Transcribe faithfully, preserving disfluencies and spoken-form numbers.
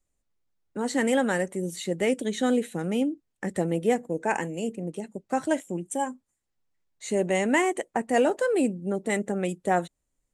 מה שאני למדתי זה שדייט ראשון לפעמים, אתה מגיע כל כך, אני הייתי מגיעה כל כך לחולצה, שבאמת אתה לא תמיד נותן את המיטב